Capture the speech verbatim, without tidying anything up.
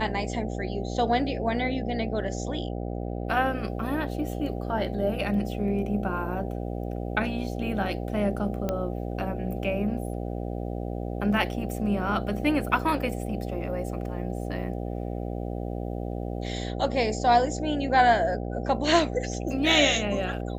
at nighttime for you. So when do you, when are you gonna go to sleep? Um, I actually sleep quite late, and it's really bad. I usually like play a couple of um games, and that keeps me up. But the thing is, I can't go to sleep straight away sometimes. So. Okay, so at least me and you got a, a couple hours. Yeah, yeah, yeah, yeah.